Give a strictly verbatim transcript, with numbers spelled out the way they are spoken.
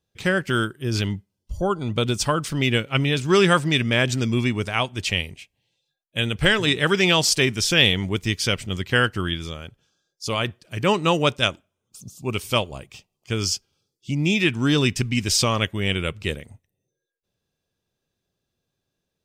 character is important, but it's hard for me to, I mean, it's really hard for me to imagine the movie without the change. And apparently everything else stayed the same with the exception of the character redesign. So I, I don't know what that would have felt like, because he needed really to be the Sonic we ended up getting.